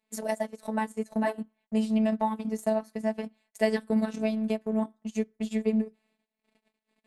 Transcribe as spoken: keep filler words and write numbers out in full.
Ouais, ça fait trop mal, c'est trop mal, mais je n'ai même pas envie de savoir ce que ça fait. C'est-à-dire que moi, je vois une guêpe au loin, je je vais me